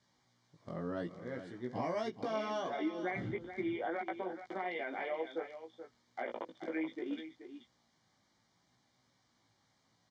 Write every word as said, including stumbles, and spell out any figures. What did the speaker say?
All right. All right. Uh, yung nine sixty, ano itong kanayan, I also, I also raised the East.